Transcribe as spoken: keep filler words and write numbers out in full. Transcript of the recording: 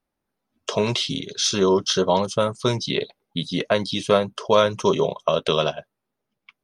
酮体是由脂肪酸分解以及氨基酸脱氨作用而得来。